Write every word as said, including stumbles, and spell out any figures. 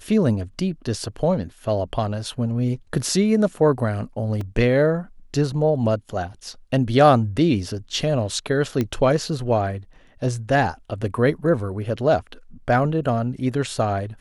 feeling of deep disappointment fell upon us when we could see in the foreground only bare, dismal mudflats, and beyond these a channel scarcely twice as wide as that of the great river we had left, bounded on either side